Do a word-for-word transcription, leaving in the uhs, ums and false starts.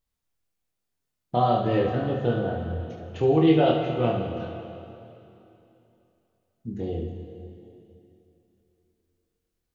아, 네, 삼겹살은 아닙니다. 조리가 필요합니다. 네.